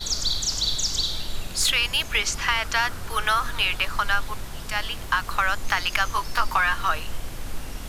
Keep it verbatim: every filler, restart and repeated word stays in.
শ্ৰেণী পৃষ্ঠা এটাত পুনঃ নিৰ্দেশনাবোৰ ইটালিক আখৰত তালিকাভুক্ত কৰা হয়।